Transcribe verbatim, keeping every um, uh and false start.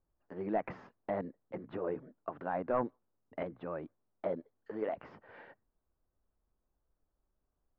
relax en enjoy. Of draai het om, enjoy en relax.